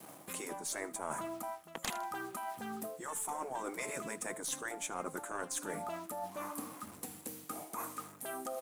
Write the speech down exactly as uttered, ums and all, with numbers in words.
key at the same time. Your phone will immediately take a screenshot of the current screen.